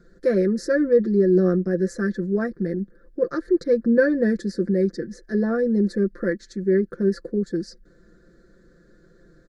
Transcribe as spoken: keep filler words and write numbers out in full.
Game, so readily alarmed by the sight of white men, will often take no notice of natives, allowing them to approach to very close quarters.